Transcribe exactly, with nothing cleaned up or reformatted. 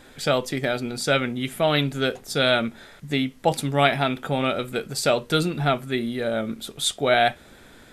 cell two thousand seven, you find that um, the bottom right-hand corner of the, the cell doesn't have the um, sort of square